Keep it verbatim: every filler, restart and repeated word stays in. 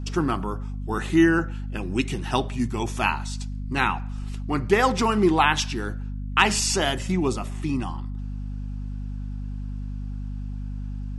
Just remember, we're here and we can help you go fast. Now, when Dale joined me last year, I said he was a phenom.